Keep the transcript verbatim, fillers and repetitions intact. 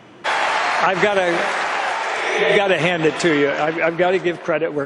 I've got to, got to hand it to you. I've, I've got to give credit where